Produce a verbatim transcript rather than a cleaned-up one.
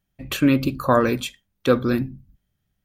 Trinity College, Dublin.